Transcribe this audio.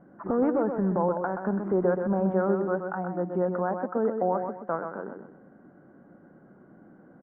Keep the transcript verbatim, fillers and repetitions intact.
Rivers in both are considered major rivers either geographically or historically.